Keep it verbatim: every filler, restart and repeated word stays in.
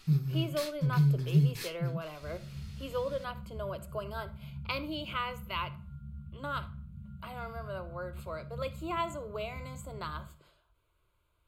He's old enough to babysit or whatever. He's old enough to know what's going on. And he has that, not, I don't remember the word for it, but like he has awareness enough